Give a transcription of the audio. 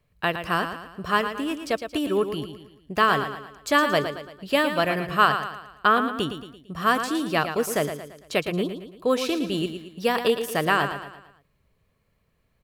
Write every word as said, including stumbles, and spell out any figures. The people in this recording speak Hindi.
अर्थात भारतीय चपटी रोटी, दाल, चावल या वरण भात, आमटी, भाजी या उसल, चटनी, कोशिम्बीर या एक सलाद।